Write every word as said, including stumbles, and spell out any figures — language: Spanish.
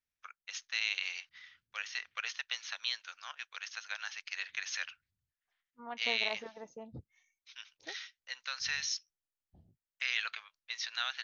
este, por ese, por este pensamiento, ¿no? Y por estas ganas de querer crecer. Muchas eh, gracias, Graciela. ¿Sí? Entonces, eh, lo que mencionabas de